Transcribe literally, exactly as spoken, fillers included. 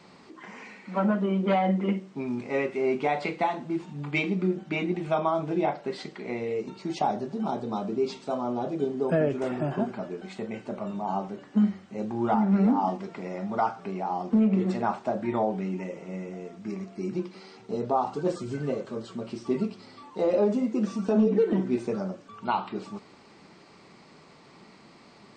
Bana da iyi geldi. Evet, e, gerçekten biz belli bir belli bir zamandır, yaklaşık iki üç aydır değil mi Adem abi? Değişik zamanlarda gönüllü okuyucularımız evet. konuk alıyordu. İşte Mehtap Hanım'ı aldık, e, Buğra Bey'i aldık, e, Murat Bey'i aldık. Geçen hafta Birol Bey ile e, birlikteydik. E, bu hafta da sizinle konuşmak istedik. E, öncelikle bir sizi tanıyabilir miyiz Birsel Hanım? Ne yapıyorsunuz?